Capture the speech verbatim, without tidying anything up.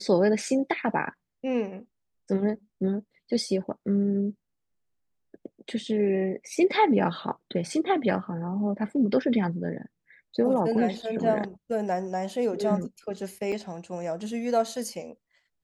所谓的心大吧。嗯，怎么嗯，就喜欢嗯，就是心态比较好，对，心态比较好，然后他父母都是这样子的人，所以我我觉得男老公也是这种人。生这样，对男男生有这样子嗯。特质非常重要，就是遇到事情